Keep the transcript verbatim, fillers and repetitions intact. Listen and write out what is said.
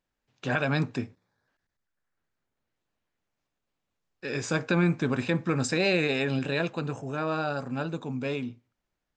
Claramente. Exactamente. Por ejemplo, no sé, en el Real cuando jugaba Ronaldo con Bale.